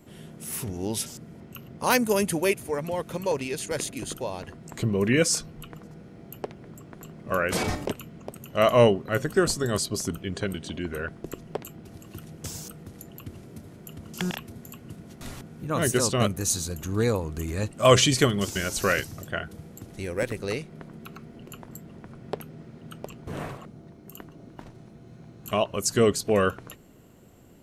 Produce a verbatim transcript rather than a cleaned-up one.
Fools. I'm going to wait for a more commodious rescue squad. Commodious? Alright. Uh, oh, I think there was something I was supposed to intended to do there. You don't I still think not. This is a drill, do you? Oh, she's coming with me, that's right. Okay. Theoretically. Well, let's go explore.